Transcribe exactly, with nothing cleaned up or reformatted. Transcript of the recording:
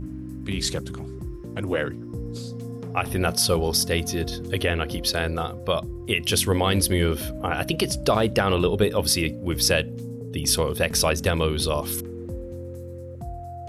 be skeptical and wary. I think that's so well stated. Again, I keep saying that, but it just reminds me of, I think it's died down a little bit. Obviously, we've said these sort of exercise demos are